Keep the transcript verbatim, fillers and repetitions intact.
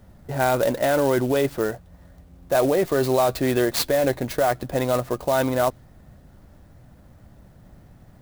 We have an aneroid wafer. That wafer is allowed to either expand or contract depending on if we're climbing out.